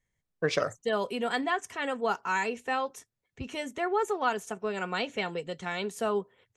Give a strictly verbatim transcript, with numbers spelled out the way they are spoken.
For sure. Still, you know, and that's kind of what I felt, because there was a lot of stuff going on in my family at the time. So